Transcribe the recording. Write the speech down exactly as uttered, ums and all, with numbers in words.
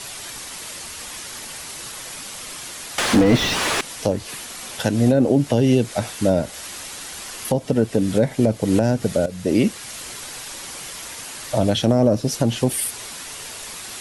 ماشي. طيب خلينا نقول، طيب احنا فترة الرحلة كلها تبقى قد ايه، علشان على اساس هنشوف